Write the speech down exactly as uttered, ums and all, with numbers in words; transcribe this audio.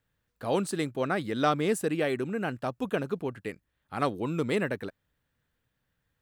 Counselling போனா எல்லாமே சரியாயிடும்னு நான் தப்பு கணக்கு போட்டுட்டேன், ஆனா ஒன்னுமே நடக்கல.